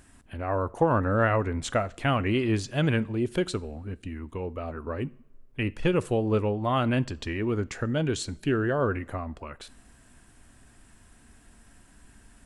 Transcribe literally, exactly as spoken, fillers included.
And our coroner out in Scott County is eminently fixable, if you go about it right. A pitiful little non-entity with a tremendous inferiority complex.